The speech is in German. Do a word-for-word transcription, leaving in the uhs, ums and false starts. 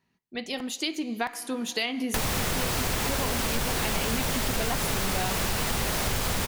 Mit ihrem stetigen Wachstum stellen diese Tiertiere ihre Umgebung eine erhebliche Belastung dar.